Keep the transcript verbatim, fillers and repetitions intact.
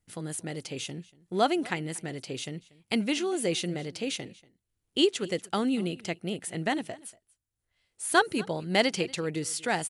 mindfulness meditation, loving-kindness meditation, and visualization meditation, each with its own unique techniques and benefits. Some people meditate to reduce stress